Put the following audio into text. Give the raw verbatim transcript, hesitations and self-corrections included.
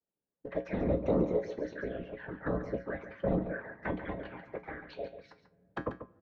The town of Dozas was created from parts of West Flamborough and Lancaster townships.